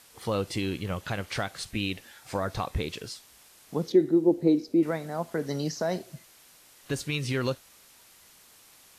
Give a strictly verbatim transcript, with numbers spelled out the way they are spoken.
flow to, you know, kind of track speed for our top pages. What's your Google page speed right now for the new site? This means you're looking